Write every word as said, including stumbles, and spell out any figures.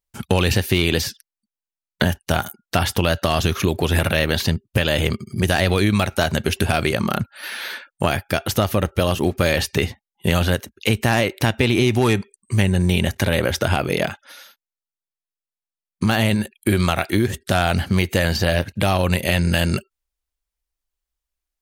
oli se fiilis, että tästä tulee taas yksi luku siihen Ravensin peleihin, mitä ei voi ymmärtää, että ne pysty häviämään. Vaikka Stafford pelasi upeasti, niin on se, että ei, tämä, tämä peli ei voi mennä niin, että Ravensta häviää. Mä en ymmärrä yhtään, miten se downi ennen